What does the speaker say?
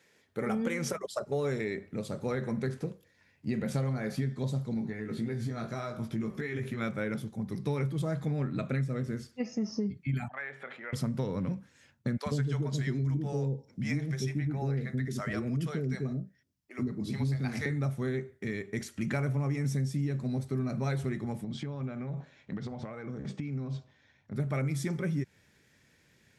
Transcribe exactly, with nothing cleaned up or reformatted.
Pero la prensa lo sacó de, lo sacó de contexto y empezaron a decir cosas como que los ingleses iban acá a construir hoteles, que iban a traer a sus constructores. Tú sabes cómo la prensa a veces Sí, sí, sí. y, y las redes tergiversan todo, ¿no? Entonces Entonces yo yo conseguí conseguí un un grupo grupo bien bien específico específico de de gente que gente que sabía sabía mucho mucho del del tema tema y lo y que lo que pusimos pusimos en la en la agenda. agenda fue eh, explicar de forma bien sencilla cómo esto era un advisory, cómo funciona, ¿no? Empezamos a hablar de los destinos. Entonces para mí siempre es